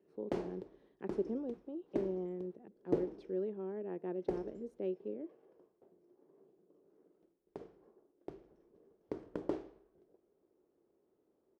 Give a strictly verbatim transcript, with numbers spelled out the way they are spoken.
full time. I took him with me, and I worked really hard. I got a job at his daycare.